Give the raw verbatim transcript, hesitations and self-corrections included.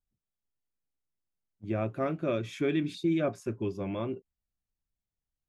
Ya kanka şöyle bir şey yapsak o zaman.